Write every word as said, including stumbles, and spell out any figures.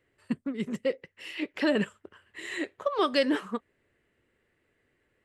¿Viste? Claro. ¿Cómo que no?